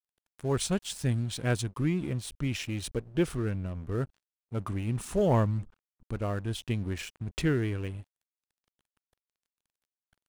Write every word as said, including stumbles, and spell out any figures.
For such things as agree in species but differ in number, agree in form, but are distinguished materially.